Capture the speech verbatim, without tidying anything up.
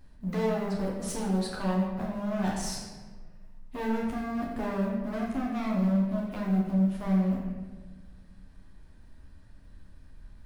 There was what the sailors call a mess. Everything let go, nothing hanging, and everything floating.